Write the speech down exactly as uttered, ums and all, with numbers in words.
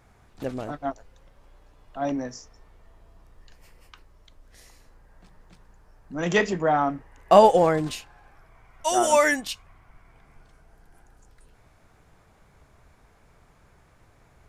Never mind. Uh, I missed. I'm gonna get you, Brown. Oh, orange. Oh, Got orange.